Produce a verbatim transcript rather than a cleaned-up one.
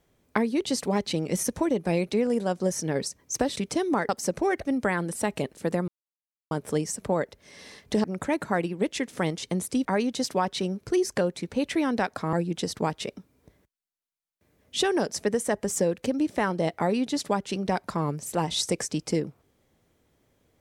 Are You Just Watching is supported by your dearly loved listeners, especially Tim Martin, help support Evan Brown the Second for their monthly support. To help Craig Hardy, Richard French, and Steve Are You Just Watching, please go to patreon dot com. Are You Just Watching? Show notes for this episode can be found at are you just watching dot com slash sixty-two.